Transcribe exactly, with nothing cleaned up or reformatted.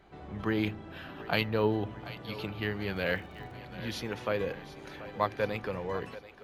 Bree, I know you can hear me in there. You just need to fight it. Mark, that ain't gonna work.